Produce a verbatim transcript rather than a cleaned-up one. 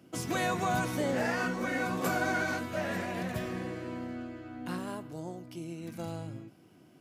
We're worth it, and we're worth it. I won't give up.